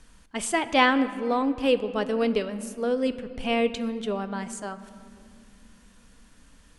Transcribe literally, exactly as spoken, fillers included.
I sat down at the long table by the window and slowly prepared to enjoy myself.